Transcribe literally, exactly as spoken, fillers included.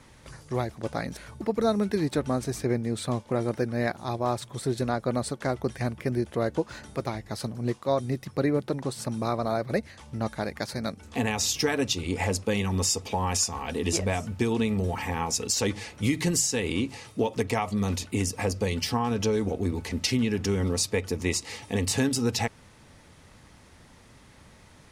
रहेको बताइन्छ। उप प्रधानमन्त्री रिचर्ड माल्से सेभेन न्युजसँग कुरा गर्दै नयाँ आवासको सृजना गर्न सरकारको ध्यान केन्द्रित रहेको बताएका छन्। उनले कर नीति परिवर्तनको सम्भावनालाई भने नकारेका छैनन्। And our strategy has been on the supply side. It is yes. about building more houses. So you can see what the government is has been trying to do, what we will continue to do in respect of this. And in terms of the tax